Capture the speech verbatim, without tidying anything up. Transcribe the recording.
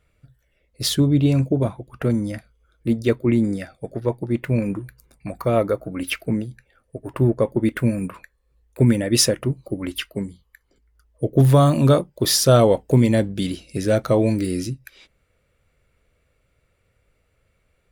Essuubi ly'enkuba okutonnya lijja kulinnya okuva ku bitundu mukaaga ku buli kikumi okutuuka ku bitundu kkumi na bisatu ku buli kikumi. Okuva nga ku ssaawa kkumi na bbiri ez'akawungeezi